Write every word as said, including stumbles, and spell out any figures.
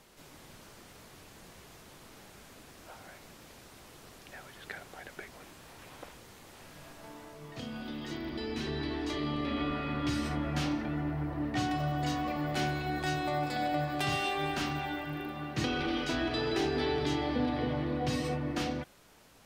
Alright. Yeah, we just gotta find a big one.